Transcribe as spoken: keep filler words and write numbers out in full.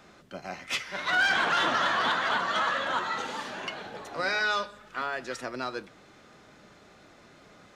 back. Well, I just have another